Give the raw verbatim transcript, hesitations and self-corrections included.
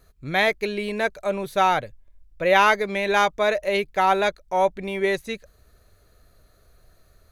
मैकलिनक अनुसार, प्रयाग मेला पर एहि कालक औपनिवेशिक